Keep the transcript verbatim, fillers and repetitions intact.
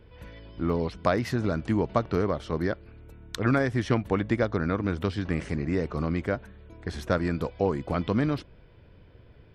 los países del antiguo Pacto de Varsovia en una decisión política con enormes dosis de ingeniería económica que se está viendo hoy, cuanto menos